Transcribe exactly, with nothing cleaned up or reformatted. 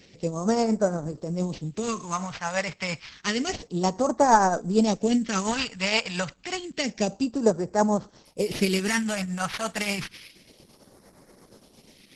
este momento, nos extendemos un poco, vamos a ver este... Además, la torta viene a cuenta hoy de los treinta capítulos que estamos eh, celebrando en Nosotres